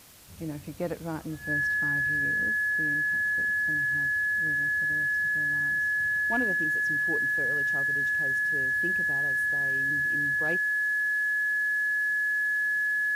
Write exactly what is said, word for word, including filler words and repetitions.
You know, if you get it right in the first five years, the impact that it's going to have really for the rest of their lives. One of the things that's important for early childhood educators to think about as they embrace